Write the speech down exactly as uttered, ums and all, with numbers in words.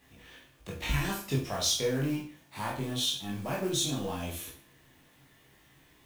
The path to prosperity, happiness, and vibrancy in life